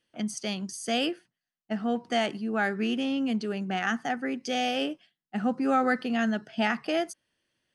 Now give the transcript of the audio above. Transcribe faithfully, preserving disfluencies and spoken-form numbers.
and staying safe. I hope that you are reading and doing math every day. I hope you are working on the packets.